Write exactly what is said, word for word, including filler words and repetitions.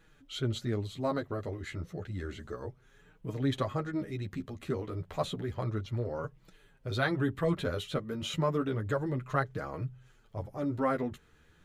since the Islamic Revolution forty years ago, with at least one hundred eighty people killed and possibly hundreds more, as angry protests have been smothered in a government crackdown of unbridled